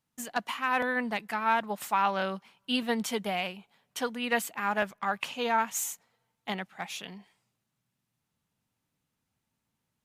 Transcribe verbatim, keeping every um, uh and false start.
is a pattern that God will follow even today to lead us out of our chaos and oppression.